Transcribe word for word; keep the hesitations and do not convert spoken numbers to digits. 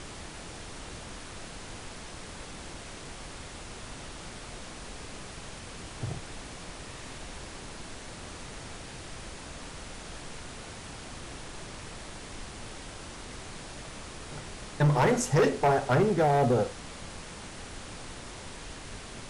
M eins hält bei Eingabe